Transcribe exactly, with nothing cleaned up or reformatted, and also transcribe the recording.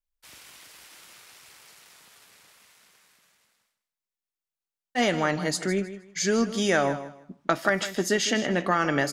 Today in Wine History, Jules Guyot, a French physician and agronomist,